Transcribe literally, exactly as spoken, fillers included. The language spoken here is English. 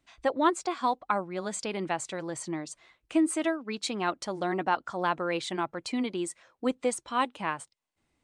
that wants to help our real estate investor listeners consider reaching out to learn about collaboration opportunities with this podcast.